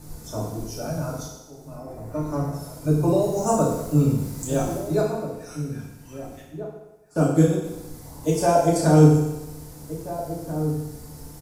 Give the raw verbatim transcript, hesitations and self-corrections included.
Het zou goed zijn, nou, dat is dat gaat met Bilal Mohammed. Mm. Ja. Ja. Mm. Ja. Ja. Zou kunnen. Ik zou, ik zou, ik zou, ik zou